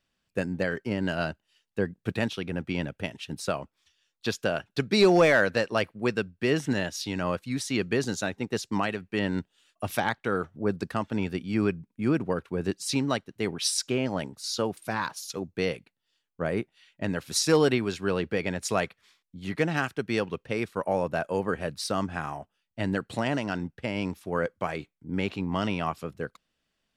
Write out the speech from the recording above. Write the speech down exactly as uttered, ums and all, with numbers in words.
then they're in a, they're potentially going to be in a pinch. And so just uh, to be aware that like with a business, you know, if you see a business, and I think this might have been a factor with the company that you had, you had worked with, it seemed like that they were scaling so fast, so big, right? And their facility was really big. And it's like, you're going to have to be able to pay for all of that overhead somehow. And they're planning on paying for it by making money off of their